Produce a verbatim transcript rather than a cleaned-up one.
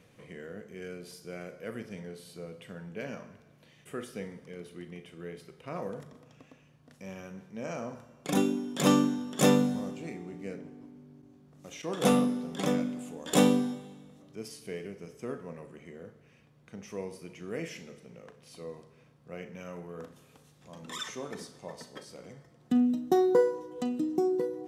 here is that everything is uh, turned down. First thing is we need to raise the power, and now, oh gee, we get a shorter note than we had before. This fader, the third one over here, controls the duration of the note. So right now we're on the shortest possible setting.